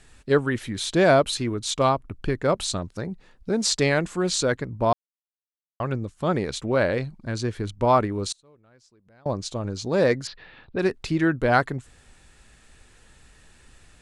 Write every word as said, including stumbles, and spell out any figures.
Every few steps, he would stop to pick up something, then stand for a second bob down in the funniest way, as if his body was so nicely balanced on his legs that it teetered back and forth.